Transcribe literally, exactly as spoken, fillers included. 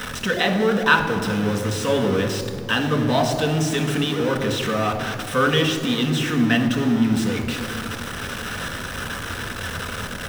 Mister Edward Appleton was the soloist, and the Boston Symphony Orchestra furnished the instrumental music.